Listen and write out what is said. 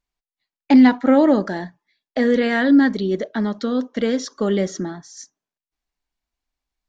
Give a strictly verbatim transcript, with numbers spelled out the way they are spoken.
En la prórroga, el Real Madrid anotó tres goles más.